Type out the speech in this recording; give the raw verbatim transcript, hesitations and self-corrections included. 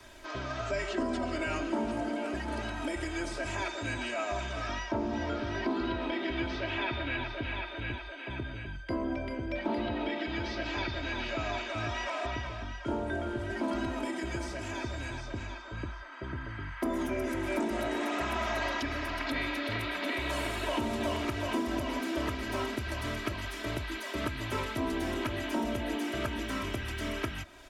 Thank you for coming out, making this a happening, y'all. Making this a happening, making this a happening, y'all. Making this a happening.